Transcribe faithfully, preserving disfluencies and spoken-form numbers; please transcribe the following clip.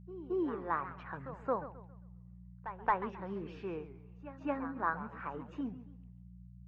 一览成诵，白城语是江郎才尽。